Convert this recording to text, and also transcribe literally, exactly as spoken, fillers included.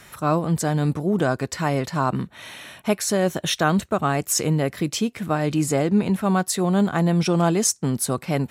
Frau und seinem Bruder geteilt haben. Hegseth stand bereits in der Kritik, weil dieselben Informationen einem Journalisten zur Kenntnis